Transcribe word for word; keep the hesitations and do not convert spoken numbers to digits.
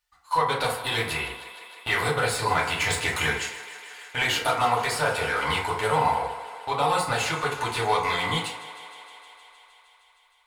хоббитов и людей, и выбросил магический ключ. Лишь одному писателю, Нику Перумову, удалось нащупать путеводную нить